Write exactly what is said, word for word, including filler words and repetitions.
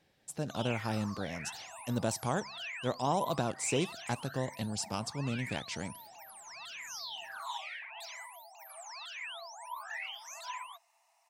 than other high-end brands. And the best part? They're all about safe, ethical, and responsible manufacturing.